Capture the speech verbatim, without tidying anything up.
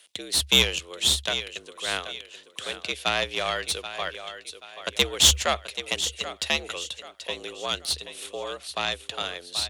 Two spears were stuck in the ground, twenty-five yards apart, but they were struck and entangled only once in four or five times.